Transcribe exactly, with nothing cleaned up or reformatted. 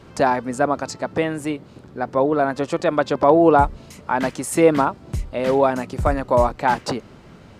amezama katika penzi la Paula, na chochote ambacho Paula anakisema huwa e, anakifanya kwa wakati.